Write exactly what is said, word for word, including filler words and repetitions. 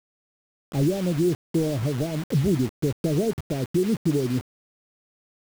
А я надеюсь, что вам будет что сказать по теме сегодняшней.